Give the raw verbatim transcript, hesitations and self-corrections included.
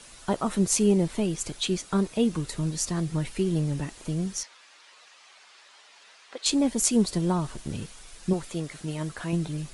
I often see in her face that she's unable to understand my feeling about things. But she never seems to laugh at me, nor think of me unkindly.